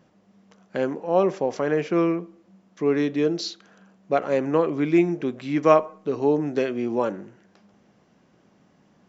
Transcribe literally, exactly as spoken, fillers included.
I am all for financial prudence but I am not willing to give up the home that we want